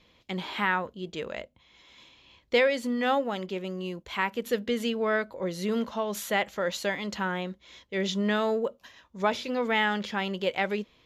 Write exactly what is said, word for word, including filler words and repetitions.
and how you do it. There is no one giving you packets of busy work or Zoom calls set for a certain time. There's no rushing around trying to get everything